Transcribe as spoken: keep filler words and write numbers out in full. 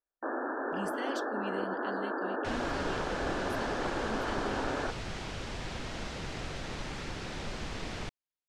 Giza eskubideen aldeko ekintzaile eta gizarte ekintzaile.